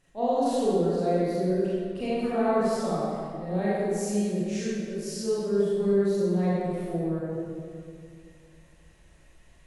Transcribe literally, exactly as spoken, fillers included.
All the stores, I observed, came from out of stock, and I could see the truth of Silver's words the night before.